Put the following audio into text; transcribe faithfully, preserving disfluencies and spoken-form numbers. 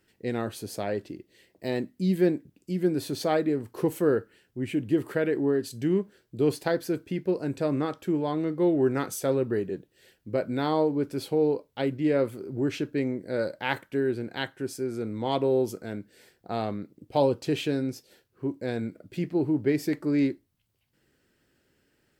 in our society. And even even the society of kufr, we should give credit where it's due. Those types of people, until not too long ago, were not celebrated. But now with this whole idea of worshiping uh, actors and actresses and models and um, politicians who and people who basically